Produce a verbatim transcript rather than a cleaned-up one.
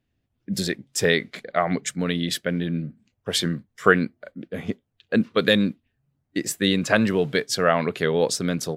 does it take? How much money are you spending pressing print? And but then it's the intangible bits around. Okay, well, what's the mental